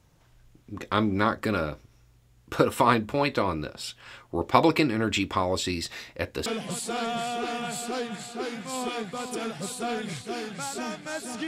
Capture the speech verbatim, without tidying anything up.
I'm not going to put a fine point on this. Republican energy policies at the